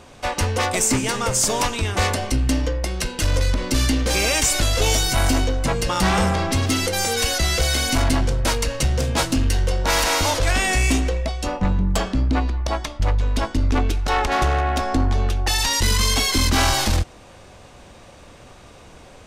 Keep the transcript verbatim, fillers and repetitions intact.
que se llama Sonia, que es tu mamá.